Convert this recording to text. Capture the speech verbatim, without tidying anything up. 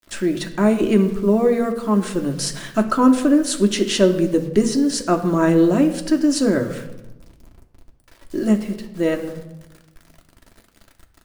Treat. I implore your confidence, a confidence which it shall be the business of my life to deserve. Let it then